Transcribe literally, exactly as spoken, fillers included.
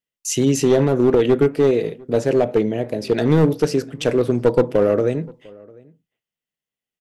Sí, se llama Duro. Yo creo que va a ser la primera canción. A mí me gusta así escucharlos un poco por orden.